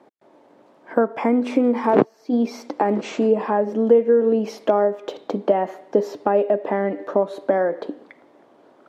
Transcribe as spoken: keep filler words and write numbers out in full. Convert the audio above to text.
Her pension has ceased and she has literally starved to death despite apparent prosperity.